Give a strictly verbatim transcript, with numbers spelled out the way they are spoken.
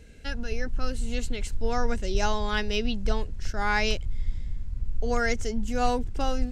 But your post is just an Explorer with a yellow line. Maybe don't try it. Or it's a joke post.